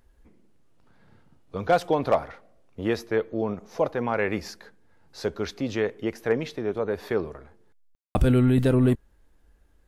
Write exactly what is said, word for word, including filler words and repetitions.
În caz contrar, este un foarte mare risc să câștige extremiștii de toate felurile. Apelul liderului